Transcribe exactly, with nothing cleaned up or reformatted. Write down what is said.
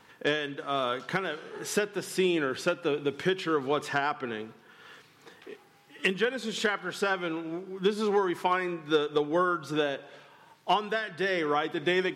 and uh, kind of set the scene or set the, the picture of what's happening. In Genesis chapter seven, this is where we find the, the words that on that day, right, the day that